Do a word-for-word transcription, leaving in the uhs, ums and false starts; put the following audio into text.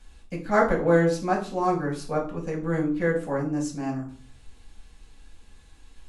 A carpet wears much longer swept with a broom cared for in this manner.